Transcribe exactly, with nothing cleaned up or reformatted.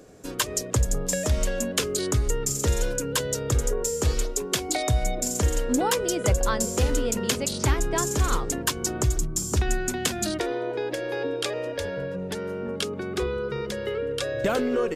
More music on Zambian Music Chat dot com. Download